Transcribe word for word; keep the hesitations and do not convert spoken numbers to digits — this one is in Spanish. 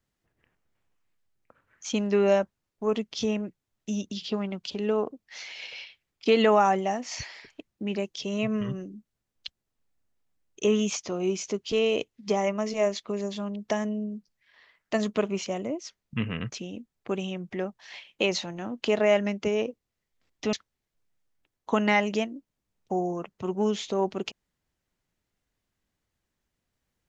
Sin duda, porque, y, y qué bueno que lo, que lo hablas. Mira que Ujú. mm, he visto, he visto que ya demasiadas cosas son tan, tan superficiales, Ujú. ¿sí? Por ejemplo, eso, ¿no? Que realmente tú con alguien por, por gusto, porque